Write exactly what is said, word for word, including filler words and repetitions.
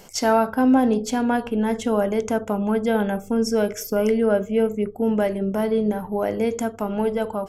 CHAWAKAMA ni chama kinachowaleta pamoja wanafunzi wa Kiswahili wa vyuo vikuu mbalimbali na huwaleta pamoja kwa